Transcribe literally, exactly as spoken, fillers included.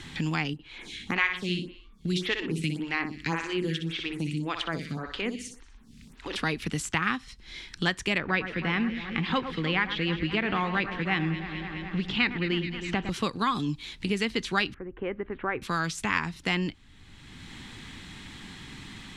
way. And actually, we shouldn't be thinking that. As leaders, we should be thinking what's right for our kids, what's right for the staff. Let's get it right for them. And hopefully, actually, if we get it all right for them, we can't really step a foot wrong. Because if it's right for the kids, if it's right for our staff, then